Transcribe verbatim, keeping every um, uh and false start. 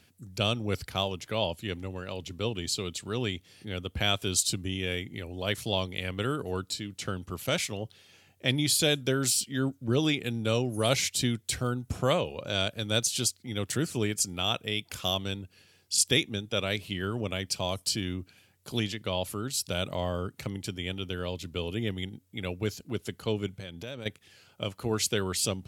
done with college golf. You have no more eligibility. So it's really, you know, the path is to be a, you know, lifelong amateur or to turn professional. And you said there's, you're really in no rush to turn pro. Uh, and that's just, you know, truthfully, it's not a common statement that I hear when I talk to collegiate golfers that are coming to the end of their eligibility. I mean, you know, with, with the COVID pandemic, of course, there were some